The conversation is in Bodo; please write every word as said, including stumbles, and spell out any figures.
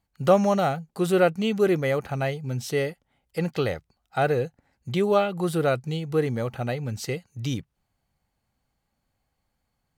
दमनआ गुजरातनि बोरिमायाव थानाय मोनसे एन्क्लेव आरो दीउआ गुजरातनि बोरिमायाव थानाय मोनसे दिप।